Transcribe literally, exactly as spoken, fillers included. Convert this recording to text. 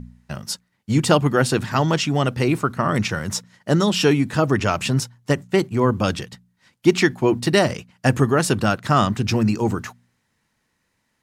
You tell Progressive how much you want to pay for car insurance, and they'll show you coverage options that fit your budget. Get your quote today at Progressive dot com to join the over